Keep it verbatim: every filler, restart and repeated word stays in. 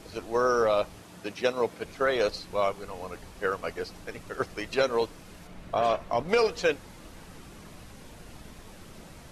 as it were, uh, the General Petraeus, well, we don't want to compare him, I guess, to any earthly general, uh, a militant